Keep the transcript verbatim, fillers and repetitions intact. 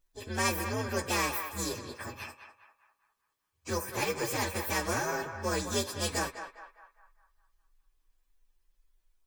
مظنون رو دستگیر میکنن. دختر دوچرخه سوار با یک نگاه